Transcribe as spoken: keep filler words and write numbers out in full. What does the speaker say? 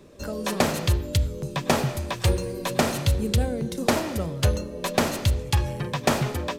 goes on. You learn to hold on.